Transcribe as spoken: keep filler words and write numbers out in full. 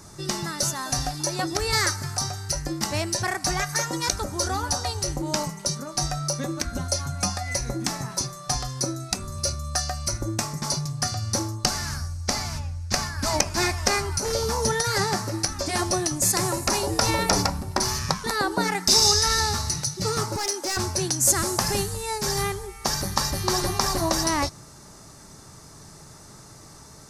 Masalahnya ya Bu ya. Bemper belakangnya tuh buroning Bu. Bemper belakangnya dia. Oh kakang kula demen sampingnya. Lamar kula gue pendamping sampingan. Ngomongan